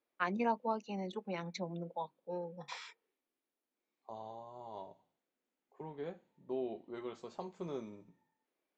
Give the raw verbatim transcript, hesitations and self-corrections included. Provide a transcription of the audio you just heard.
아니라고 하기에는 조금 양심 없는 것 같고. 아, 그러게? 너 왜 그랬어? 샴푸는